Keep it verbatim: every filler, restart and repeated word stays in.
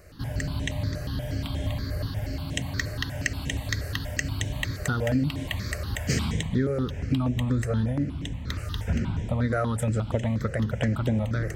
भने यो नबुझ्छ भने तपाईको आवाज आउँछ कट्याङ कट्याङ कट्याङ कट्याङ गर्दै